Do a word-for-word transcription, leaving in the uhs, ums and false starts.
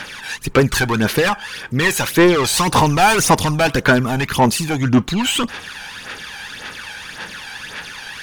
c'est pas une très bonne affaire, mais ça fait cent trente balles. cent trente balles, t'as quand même un écran de six virgule deux pouces.